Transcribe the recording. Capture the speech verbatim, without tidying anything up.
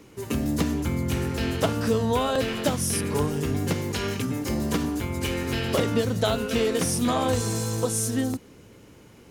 Такой тоской по берданке лесной, по свин...